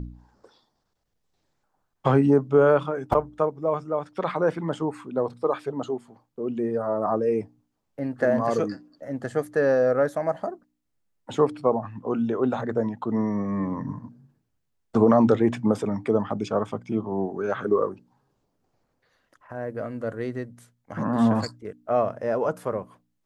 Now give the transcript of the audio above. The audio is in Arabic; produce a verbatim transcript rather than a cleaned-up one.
طيب آه، خ- طب طب لو لو تقترح عليا فيلم اشوفه، لو تقترح فيلم اشوفه تقول لي على, على ايه؟ انت فيلم انت شو عربي. انت شفت الرئيس عمر حرب؟ شفت طبعا، قول لي قول لي حاجة تانية يكون تكون اندر ريتد مثلا كده محدش يعرفها كتير وهي حلوة قوي. حاجة اندر ريتد محدش آه. شافها كتير، اه اوقات فراغ.